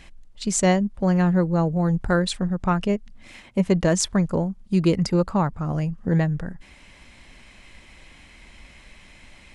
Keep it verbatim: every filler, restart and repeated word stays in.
she said, pulling out her well-worn purse from her pocket. "If it does sprinkle, you get into a car, Polly, remember."